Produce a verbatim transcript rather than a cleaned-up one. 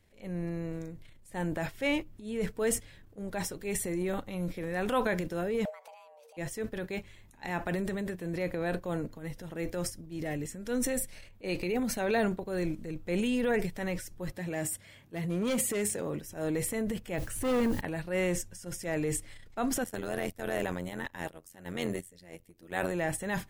en Santa Fe, y después un caso que se dio en General Roca, que todavía es materia de investigación, pero que aparentemente tendría que ver con, con estos retos virales. Entonces, eh, queríamos hablar un poco del, del peligro al que están expuestas las, las niñeces o los adolescentes que acceden a las redes sociales. Vamos a saludar a esta hora de la mañana a Roxana Méndez, ella es titular de la CENAF.